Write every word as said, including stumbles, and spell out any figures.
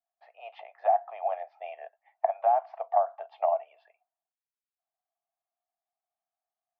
to each exactly when it's needed, and that's the part that's not easy.